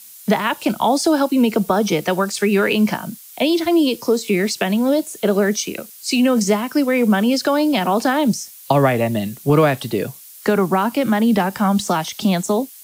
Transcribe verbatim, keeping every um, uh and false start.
The app can also help you make a budget that works for your income. Anytime you get close to your spending limits, it alerts you, so you know exactly where your money is going at all times. All right, I'm in. What do I have to do? Go to rocketmoney.com slash cancel,